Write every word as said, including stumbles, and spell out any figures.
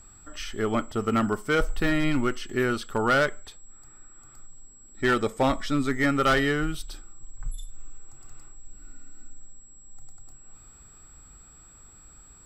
It went to the number fifteen, which is correct. Here are the functions again that I used.